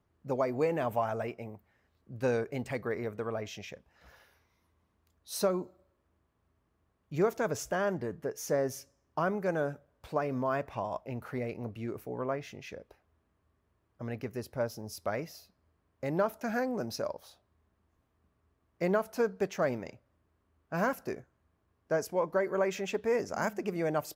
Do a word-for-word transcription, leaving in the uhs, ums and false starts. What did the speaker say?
the way we're now violating the integrity of the relationship. So you have to have a standard that says, I'm going to play my part in creating a beautiful relationship. I'm going to give this person space, enough to hang themselves, enough to betray me. I have to. That's what a great relationship is. I have to give you enough space